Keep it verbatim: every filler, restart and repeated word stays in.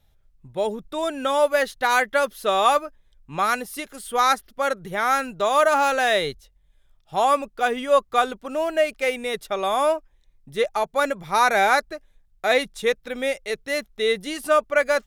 बहुतो नव स्टार्टअप सब मानसिक स्वास्थ्य पर ध्यान दऽ रहल अछि! हम कहियो कल्पनो नहि कयने छलहुँ जे अपन भारत एहि क्षेत्रमे एते तेजीसँ प्रगति